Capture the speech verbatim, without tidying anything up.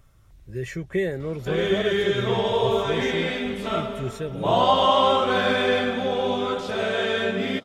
D acu kan ur ẓriɣ ara tadrimt ɣef wacu i d-tusiḍ ɣer-i.